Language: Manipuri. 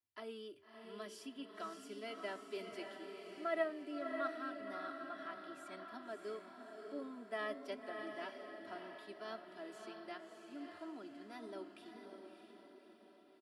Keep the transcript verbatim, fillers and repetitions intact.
ꯑꯩ ꯃꯁꯤꯒꯤ ꯀꯥꯎꯟꯁꯤꯂꯔꯗ ꯄꯦꯟꯖꯈꯤ ꯃꯔꯝꯗꯤ ꯃꯍꯥꯛꯅ ꯃꯍꯥꯛꯀꯤ ꯁꯦꯟꯐꯝ ꯑꯗꯨ ꯄꯨꯡꯗ ꯆꯠꯇꯕꯤꯗ ꯐꯪꯈꯤꯕ ꯐꯜꯁꯤꯡꯗ ꯌꯨꯝꯐꯝ ꯑꯣꯏꯗꯨꯅ ꯂꯧꯈꯤ꯫